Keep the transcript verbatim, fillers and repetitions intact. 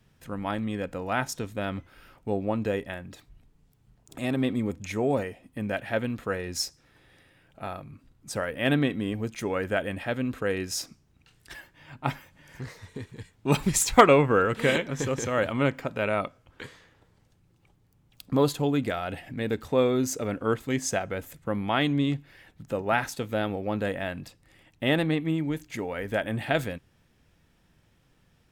to remind me that the last of them will one day end. Animate me with joy in that heaven praise. Um, sorry, animate me with joy that in heaven praise. I, let me start over, okay? I'm so sorry. I'm going to cut that out. Most holy God, may the close of an earthly Sabbath remind me that the last of them will one day end. Animate me with joy that in heaven